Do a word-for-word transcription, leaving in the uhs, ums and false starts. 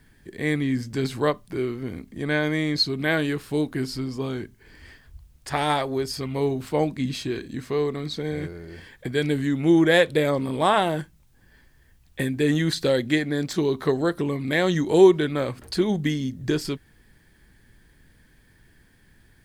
and he's disruptive, and you know what I mean? So now your focus is like tied with some old funky shit, you feel what I'm saying? Yeah. And then if you move that down the line, and then you start getting into a curriculum, now you old enough to be disciplined.